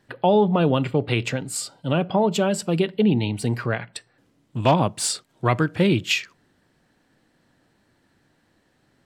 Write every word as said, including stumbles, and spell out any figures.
all of my wonderful patrons, and I apologize if I get any names incorrect. Vobs, Robert Page,